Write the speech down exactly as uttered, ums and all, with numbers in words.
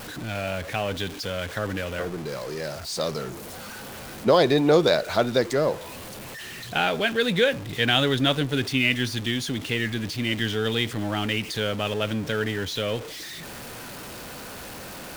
uh, college at uh, Carbondale there. Carbondale, yeah, Southern. No, I didn't know that. How did that go? Uh, went really good. You know, there was nothing for the teenagers to do, so we catered to the teenagers early from around eight to about eleven thirty or so.